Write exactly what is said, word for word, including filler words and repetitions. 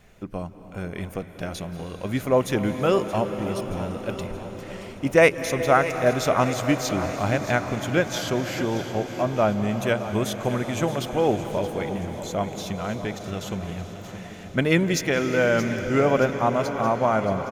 hjælper øh, inden for deres område. Og vi får lov til at lytte med og blive inspireret af det. I dag, som sagt, er det så Anders Witzel, og han er konsulent, social og online ninja hos Kommunikation og Sprog fagforeningen, samt sin egen vækst, der hedder Somia. Men inden vi skal øh, høre, hvordan Anders arbejder